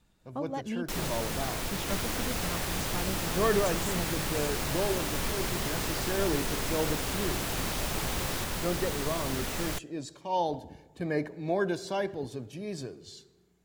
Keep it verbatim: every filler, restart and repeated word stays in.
of oh, what the church is all about. Nor do I think that the role of the church is necessarily to fill the pew. Don't get me wrong, the church is called to make more disciples of Jesus.